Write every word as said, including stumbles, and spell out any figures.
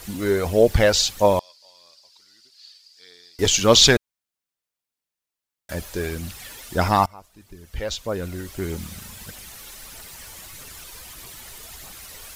øh, hårde pas og, og, og løbe. Jeg synes også selv, at øh, jeg har haft et øh, pas, hvor jeg løb øh,